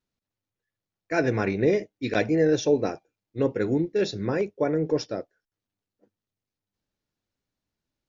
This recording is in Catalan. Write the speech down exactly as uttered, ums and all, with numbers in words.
Ca de mariner i gallina de soldat, no preguntes mai quant han costat.